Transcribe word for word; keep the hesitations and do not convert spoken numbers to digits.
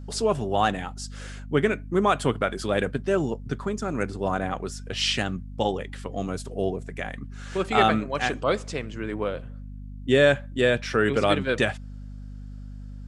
also have lineouts. We're gonna we might talk about this later, but the Queensland Reds lineout was a shambolic for almost all of the game. Well, if you go um, back and watch and, it, both teams really were. Yeah, yeah, true. But I'm definitely